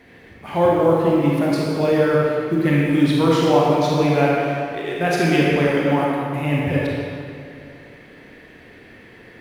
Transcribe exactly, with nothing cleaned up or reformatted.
hard-working defensive player who can who's versatile offensively, that that's going to be a player that Mark handpicked.